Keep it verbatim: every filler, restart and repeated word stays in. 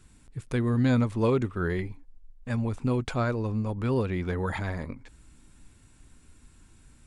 If they were men of low degree, and with no title of nobility, they were hanged.